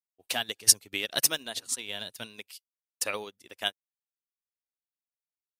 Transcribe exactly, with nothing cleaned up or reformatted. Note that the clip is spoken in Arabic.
وكان لك اسم كبير. اتمنى شخصيا اتمنى انك تعود اذا كانت